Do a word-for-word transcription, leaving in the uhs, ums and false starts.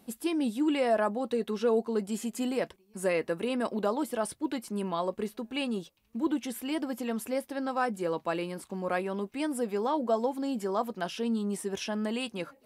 С теми Юлия работает уже около десяти лет. За это время удалось распутать немало преступлений. Будучи следователем следственного отдела по Ленинскому району Пензы, вела уголовные дела в отношении несовершеннолетних.